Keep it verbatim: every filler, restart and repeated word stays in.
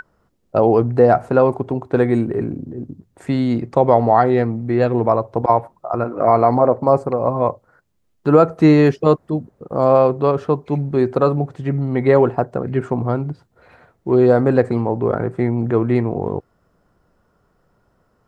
او ابداع. في الاول كنت ممكن تلاقي ال... ال... ال- في طابع معين بيغلب على الطباعه على على العماره في مصر. اه دلوقتي شويه طوب، اه ده شويه طوب بيترز، ممكن تجيب مجاول حتى ما تجيبش مهندس ويعمل لك الموضوع، يعني في مجاولين و...